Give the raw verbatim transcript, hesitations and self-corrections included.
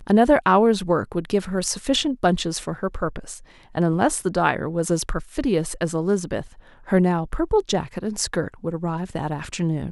Another hour's work would give her sufficient bunches for her purpose, and unless the dyer was as perfidious as Elizabeth, her now purple jacket and skirt would arrive that afternoon.